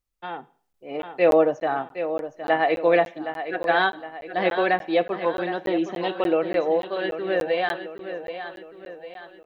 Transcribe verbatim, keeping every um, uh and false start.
Ah, es peor, o sea, peor, o sea, las ecografías, las ecografías, acá, las ecografías por poco y no te dicen el color de ojo de tu bebé,